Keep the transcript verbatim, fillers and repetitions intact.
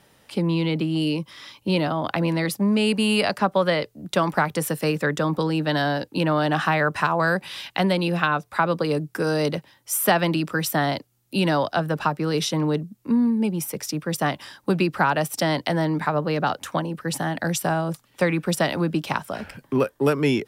community. You know, I mean, there's maybe a couple that don't practice a faith or don't believe in a, you know, in a higher power. And then you have probably a good seventy percent, you know, of the population would, maybe sixty percent would be Protestant, and then probably about twenty percent or so, thirty percent it would be Catholic. Let, let me